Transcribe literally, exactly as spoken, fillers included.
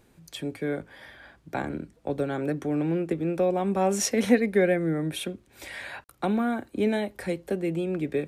Çünkü ben o dönemde burnumun dibinde olan bazı şeyleri göremiyormuşum. Ama yine kayıtta dediğim gibi